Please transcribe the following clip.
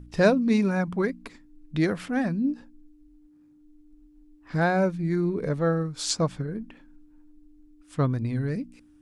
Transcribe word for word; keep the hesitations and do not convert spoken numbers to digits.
Tell me, Lampwick, dear friend, have you ever suffered from an earache?